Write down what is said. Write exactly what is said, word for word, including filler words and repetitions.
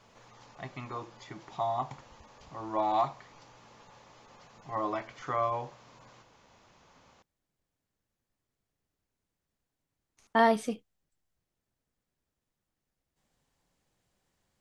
I can go to pop, or rock, or electro. I see.